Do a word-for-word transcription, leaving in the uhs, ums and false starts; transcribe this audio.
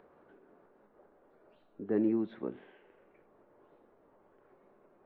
than usual.